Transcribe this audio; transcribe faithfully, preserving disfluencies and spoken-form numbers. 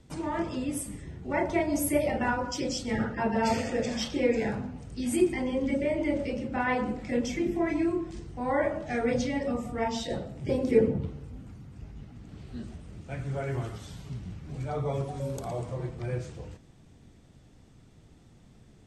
One is, what can you say about Chechnya, about Ichkeria? Is it an independent occupied country for you or a region of Russia? Thank you. Thank you very much. We now go to our colleague Maestro.